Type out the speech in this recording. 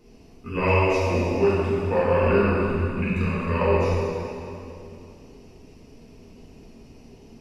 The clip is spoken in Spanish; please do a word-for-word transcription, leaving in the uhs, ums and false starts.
Las compuestos paralelos implican caos.